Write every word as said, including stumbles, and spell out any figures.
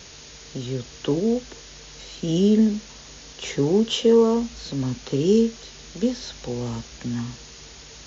ютуб фильм чучело смотреть бесплатно